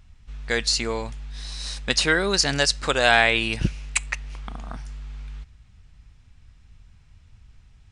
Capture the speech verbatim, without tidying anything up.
go to your materials and let's put a